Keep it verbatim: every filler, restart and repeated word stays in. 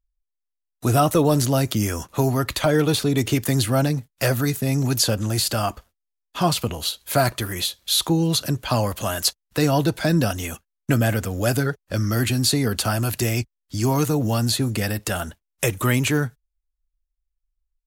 Without the ones like you, who work tirelessly to keep things running, everything would suddenly stop. Hospitals, factories, schools, and power plants, they all depend on you. No matter the weather, emergency, or time of day, you're the ones who get it done. At Grainger,